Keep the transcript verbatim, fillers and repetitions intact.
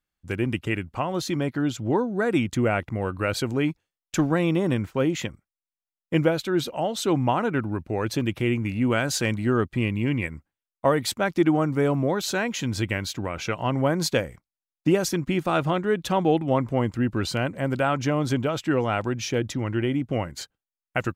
that indicated policymakers were ready to act more aggressively to rein in inflation. Investors also monitored reports indicating the U S and European Union are expected to unveil more sanctions against Russia on Wednesday. The S and P five hundred tumbled one point three percent and the Dow Jones Industrial Average shed two hundred eighty points after